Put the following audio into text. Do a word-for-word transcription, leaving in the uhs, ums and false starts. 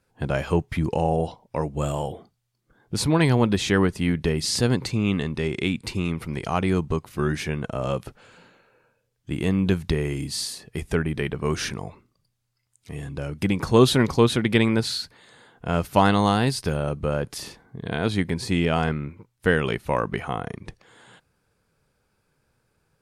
and I hope you all are well. This morning I wanted to share with you day seventeen and day eighteen from the audiobook version of The End of Days, a thirty-day devotional. And uh, getting closer and closer to getting this uh, finalized, uh, but as you can see, I'm fairly far behind.